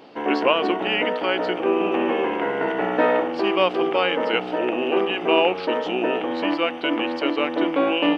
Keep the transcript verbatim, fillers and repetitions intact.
Es war so gegen dreizehn Uhr. Sie war von beiden sehr froh und ihm war auch schon so. Sie sagte nichts, er sagte nur: